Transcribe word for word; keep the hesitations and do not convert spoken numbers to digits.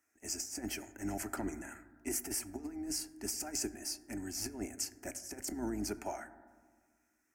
is essential in overcoming them. It's this willingness, decisiveness, and resilience that sets Marines apart.